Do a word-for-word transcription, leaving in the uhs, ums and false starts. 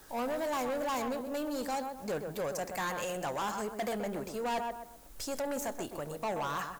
โอ้ไม่เป็นไรไม่เป็นไรไม่ไม่มีก็เดี๋ยวโยจัดการเองแต่ว่าเฮ้ยประเด็นมันอยู่ที่ว่าพี่ต้องมีสติกว่านี้เปล่าวะ